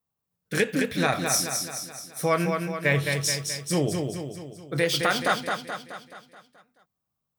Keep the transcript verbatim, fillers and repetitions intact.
dritten, dritten Platz, Platz von, von rechts. rechts. So. so. Und der stand da.